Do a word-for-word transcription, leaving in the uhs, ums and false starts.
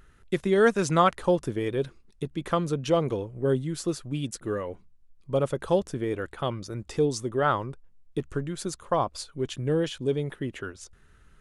If the earth is not cultivated, it becomes a jungle where useless weeds grow. But if a cultivator comes and tills the ground, it produces crops which nourish living creatures.